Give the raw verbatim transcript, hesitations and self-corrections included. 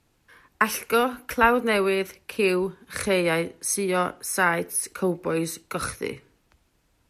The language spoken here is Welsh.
Allgo, Clawdd Newydd, Cyw, Chaeau, Suo, Saets, Cowbois, Gochdy.